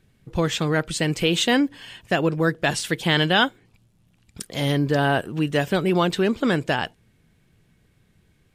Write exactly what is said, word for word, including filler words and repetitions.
proportional representation that would work best for Canada. And uh, we definitely want to implement that.